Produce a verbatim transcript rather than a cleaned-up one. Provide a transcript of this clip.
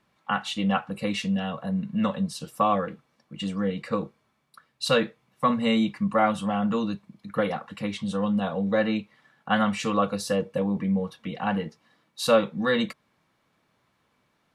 actually an application now and not in Safari, which is really cool. So from here you can browse around, all the great applications are on there already, and I'm sure, like I said, there will be more to be added. So really